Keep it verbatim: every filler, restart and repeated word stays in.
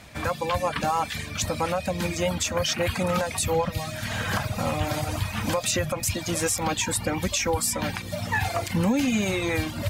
Когда была вода, чтобы она там нигде ничего шлейкой не натерла. Вообще там следить за самочувствием, вычесывать. Ну и